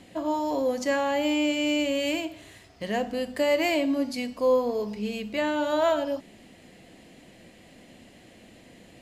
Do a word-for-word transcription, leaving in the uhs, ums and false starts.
हो जाए, रब करे मुझको भी प्यार।